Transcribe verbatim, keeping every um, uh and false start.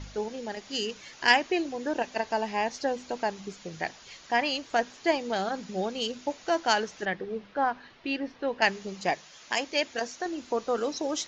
ధోని మనకి ఐపీఎల్ ముందు రకరకాల హెయిర్ స్టైల్స్తో కనిపిస్తుంటాడు. కానీ ఫస్ట్ టైం ధోని హుక్కా కాలుస్తున్నట్టు హుక్కా పీలుస్తూ కనిపించాడు. అయితే ప్రస్తుతం ఈ ఫోటోలో సోషల్